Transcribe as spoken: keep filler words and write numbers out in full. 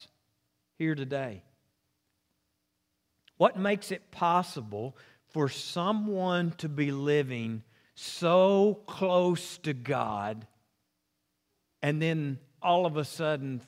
here today? What makes it possible for someone to be living so close to God and then all of a sudden